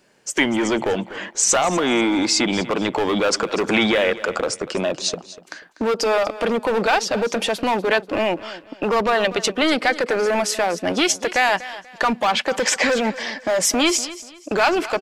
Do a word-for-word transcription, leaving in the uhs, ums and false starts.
простым языком, самый сильный парниковый газ, который влияет как раз-таки на это все. Вот э, парниковый газ, об этом сейчас много говорят, ну, глобальное потепление, как это взаимосвязано. Есть такая компашка, так скажем, э, смесь газов,